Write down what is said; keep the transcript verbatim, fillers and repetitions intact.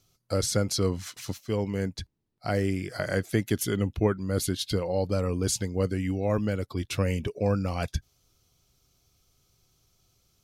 a sense of fulfillment. I I think it's an important message to all that are listening, whether you are medically trained or not.